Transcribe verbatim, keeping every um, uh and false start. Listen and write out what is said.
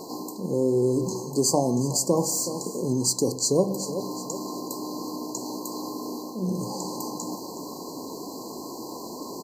uh, designing stuff in SketchUp.